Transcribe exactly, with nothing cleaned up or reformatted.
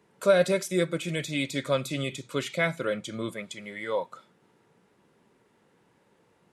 Claire takes the opportunity to continue to push Catherine to moving to New York.